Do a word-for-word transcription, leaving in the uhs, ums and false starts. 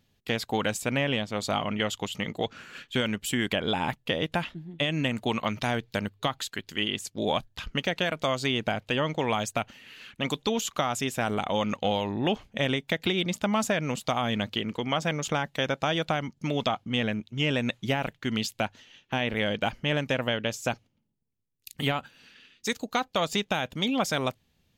keskuudessa neljäsosa on joskus niin kuin syönyt psyykelääkkeitä mm-hmm. ennen kuin on täyttänyt kaksikymmentäviisi vuotta, mikä kertoo siitä, että jonkunlaista niin kuin tuskaa sisällä on ollut, eli kliinistä masennusta ainakin, kun masennuslääkkeitä tai jotain muuta mielen, mielen järkkymistä, häiriöitä mielenterveydessä. Ja sitten kun katsoo sitä, että millaisella